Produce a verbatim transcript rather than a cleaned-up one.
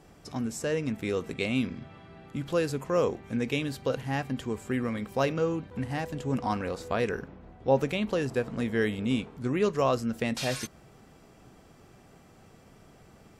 on the setting and feel of the game. You play as a crow, and the game is split half into a free-roaming flight mode and half into an on-rails fighter. While the gameplay is definitely very unique, the real draw is in the fantastic